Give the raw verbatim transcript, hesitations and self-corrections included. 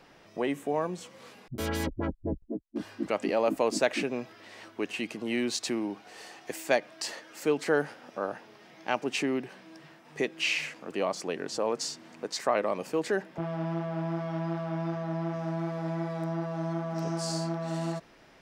waveforms. We've got the L F O section, which you can use to affect filter or amplitude, pitch, or the oscillator. So let's let's try it on the filter. Let's